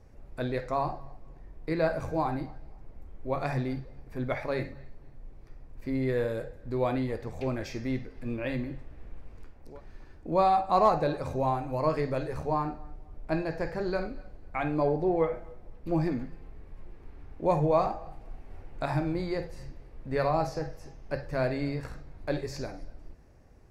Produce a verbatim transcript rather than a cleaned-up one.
اللقاء إلى إخواني وأهلي في البحرين في ديوانية أخونا شبيب النعيمي، وأراد الإخوان ورغب الإخوان أن نتكلم عن موضوع مهم، وهو أهمية دراسة التاريخ الإسلامي.